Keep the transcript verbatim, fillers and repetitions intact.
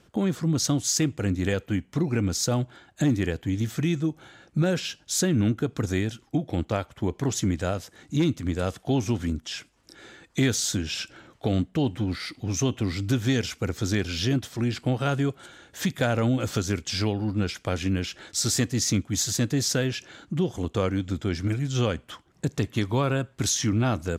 com informação sempre em direto e programação em direto e diferido, mas sem nunca perder o contacto, a proximidade e a intimidade com os ouvintes. Esses, com todos os outros deveres para fazer gente feliz com rádio, ficaram a fazer tijolo nas páginas sessenta e cinco e sessenta e seis do relatório de dois mil e dezoito, até que agora, pressionada